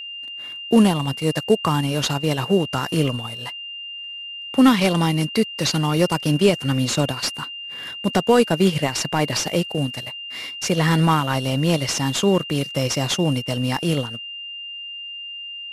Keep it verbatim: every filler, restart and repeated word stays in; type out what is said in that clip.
Unelmat, joita kukaan ei osaa vielä huutaa ilmoille. Punahelmainen tyttö sanoo jotakin Vietnamin sodasta, mutta poika vihreässä paidassa ei kuuntele, sillä hän maalailee mielessään suurpiirteisiä suunnitelmia illan